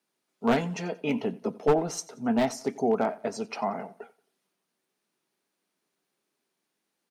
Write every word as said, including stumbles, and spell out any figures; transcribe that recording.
Ranger entered the Paulist monastic order as a child.